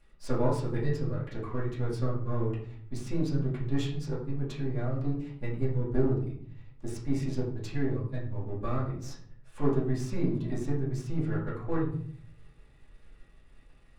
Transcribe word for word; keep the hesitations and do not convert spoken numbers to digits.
So also the intellect, according to its own mode, receives under conditions of immateriality and immobility the species of material and mobile bodies. For the received is in the receiver according